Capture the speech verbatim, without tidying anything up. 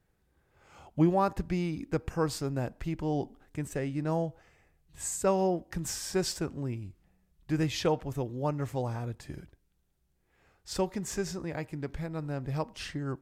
We want to be the person that people can say, you know, so consistently do they show up with a wonderful attitude. So consistently I can depend on them to help cheer